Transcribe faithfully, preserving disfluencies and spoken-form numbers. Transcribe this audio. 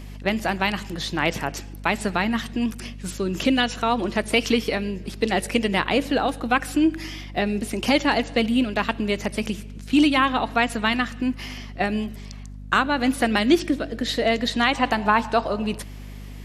wenn es an Weihnachten geschneit hat. Weiße Weihnachten, das ist so ein Kindertraum. Und tatsächlich, ähm, ich bin als Kind in der Eifel aufgewachsen, ähm, ein bisschen kälter als Berlin. Und da hatten wir tatsächlich viele Jahre auch weiße Weihnachten. Ähm, aber wenn es dann mal nicht geschneit hat, dann war ich doch irgendwie